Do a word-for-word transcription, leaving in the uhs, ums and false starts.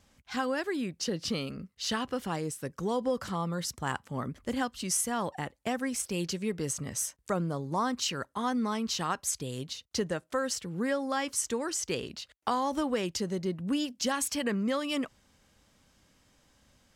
However you cha-ching, Shopify is the global commerce platform that helps you sell at every stage of your business. From the launch your online shop stage to the first real-life store stage, all the way to the did we just hit a million